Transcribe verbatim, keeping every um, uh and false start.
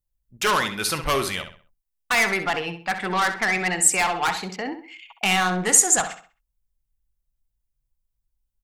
during the symposium. Hi, everybody. Doctor Laura Perryman in Seattle, Washington. And this is a